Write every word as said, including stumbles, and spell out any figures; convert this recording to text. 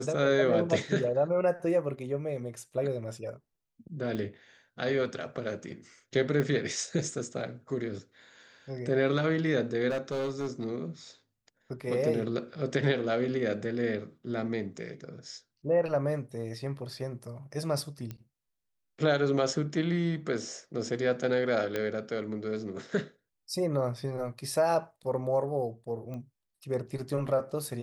está Dame, de dame una debate. tuya, dame una tuya porque yo me, me explayo demasiado. Dale, hay otra para ti. ¿Qué prefieres? Esta está curiosa. Ok, ¿Tener la habilidad de ver a todos desnudos ok. o tener la, o tener la habilidad de leer la mente de todos? Leer la mente, cien por ciento. Es más útil. Claro, es más útil y pues no sería tan agradable ver a todo el mundo desnudo. Sí, no, sí, no. Quizá por morbo o por un- divertirte un rato sería